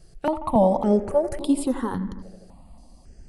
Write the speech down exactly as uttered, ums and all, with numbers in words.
I'll call, I'll call to kiss your hand.